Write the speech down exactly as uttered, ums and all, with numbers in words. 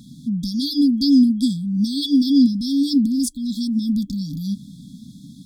ದನ ನುಗ್ದಂಗ್ ನುಗ್ಗಿ ನಾನ್ ನನ್ನ ಮೊಬೈಲ್ನ ಬೀಳಿಸ್ಕೊಳ್ಳೋ ಹಾಗೆ ಮಾಡ್ಬಿಟ್ರೆ ಯಾರು?